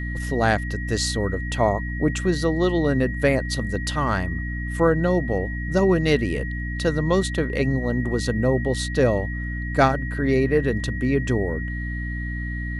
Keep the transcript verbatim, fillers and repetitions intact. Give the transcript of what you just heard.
both laughed at this sort of talk, which was a little in advance of the time, for a noble, though an idiot, to the most of England was a noble still, God created and to be adored.